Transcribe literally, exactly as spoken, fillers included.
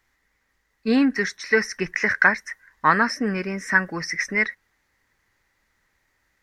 Ийм зөрчлөөс гэтлэх гарц, оноосон нэрийн санг үүсгэснээр